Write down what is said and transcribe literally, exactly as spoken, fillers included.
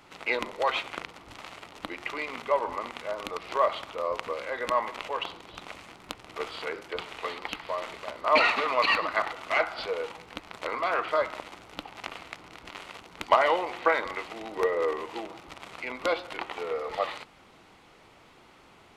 in Washington between government and the thrust of uh, economic forces, let's say just plain supply and demand. Now, then what's going to happen? That's, uh, as a matter of fact, my own friend who, uh, who invested uh, what